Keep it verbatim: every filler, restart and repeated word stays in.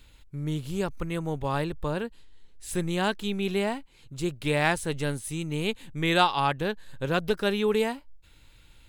मिगी अपने मोबाइल पर सनेहा की मिलेआ ऐ जे गैस अजैंसी ने मेरा आर्डर रद्द करी ओड़ेआ ऐ?